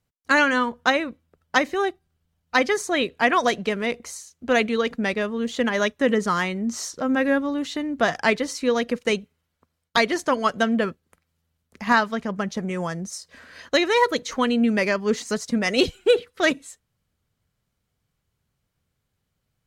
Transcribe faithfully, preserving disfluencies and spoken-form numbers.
I don't know. I I feel like I just like I don't like gimmicks, but I do like Mega Evolution. I like the designs of Mega Evolution, but I just feel like if they I just don't want them to have like a bunch of new ones. Like if they had like twenty new Mega Evolutions, that's too many. Please.